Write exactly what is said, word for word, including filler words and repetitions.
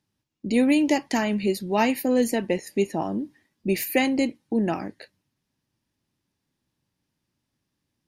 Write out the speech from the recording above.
During that time his wife Elizabeth Withon befriended Unark.